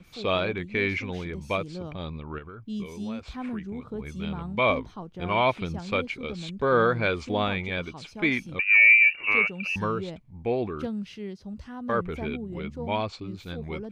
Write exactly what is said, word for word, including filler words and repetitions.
side occasionally abuts upon the river, though less frequently than above, and often such a spur has lying at its feet a immersed boulder carpeted with mosses and with